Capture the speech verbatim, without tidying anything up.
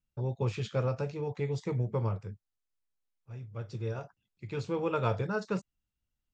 वो कोशिश कर रहा था कि वो केक उसके मुंह पे मार दे। भाई बच गया, क्योंकि उसमें वो लगाते हैं ना आजकल,